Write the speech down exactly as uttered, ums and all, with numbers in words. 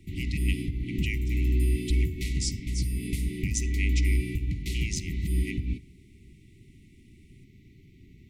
He did not object at all to the criticisms, as it made travel easier for him.